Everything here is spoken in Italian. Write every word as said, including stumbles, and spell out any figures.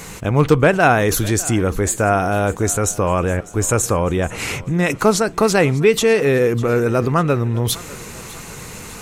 È molto bella e suggestiva questa, questa storia. Questa storia. Cosa, cosa invece, eh, la domanda non, non